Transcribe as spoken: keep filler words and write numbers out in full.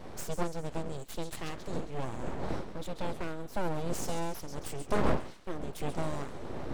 习惯真的跟你天差地远，或是对方做了一些什么举动，让你觉得